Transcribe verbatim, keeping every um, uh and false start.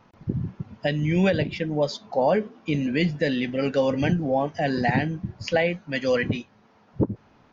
A new election was called, in which the Liberal government won a landslide majority.